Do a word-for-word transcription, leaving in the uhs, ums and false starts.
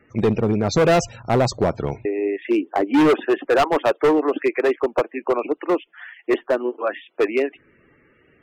dentro de unas horas a las cuatro. Eh, sí, allí os esperamos a todos los que queráis compartir con nosotros esta nueva experiencia